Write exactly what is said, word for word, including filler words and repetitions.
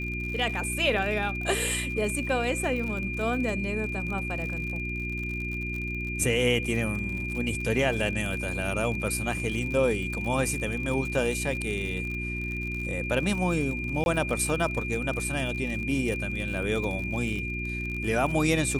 Era casero, digamos. Y así como esa hay un montón de anécdotas más para contar. Sí, tiene un, un historial de anécdotas, la verdad, un personaje lindo. Y como vos decís, también me gusta de ella que eh, para mí es muy, muy buena persona, porque es una persona que no tiene envidia también, la veo como muy... Le va muy bien en su